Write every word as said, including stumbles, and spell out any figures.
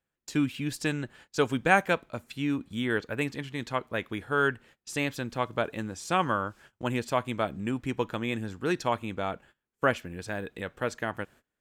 to Houston. So if we back up a few years, I think it's interesting to talk, like we heard Sampson talk about in the summer when he was talking about new people coming in. He was really talking about freshmen. He just had a press conference